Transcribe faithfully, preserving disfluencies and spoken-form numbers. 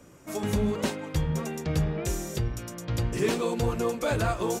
Ingo munumbela